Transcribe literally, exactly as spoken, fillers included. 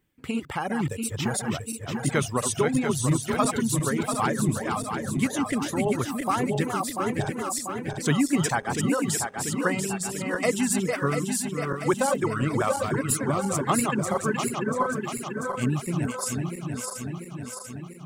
paint pattern that's just right. Because Rust-Oleum's new custom spray fire spray gives you control with five different spray patterns, so you can tack on nooks, crannies, edges, and curves without worrying about runs, uneven coverage, anything else.